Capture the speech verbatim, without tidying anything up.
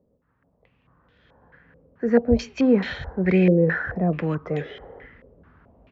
Запусти время работы.